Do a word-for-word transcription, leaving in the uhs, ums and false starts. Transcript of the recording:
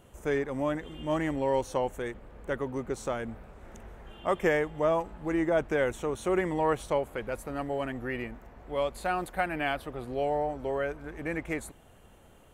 ammonium lauryl sulfate, decoglucoside. Okay, well, what do you got there? So sodium lauryl sulfate, that's the number one ingredient. Well, it sounds kind of natural because laurel, laurel, it indicates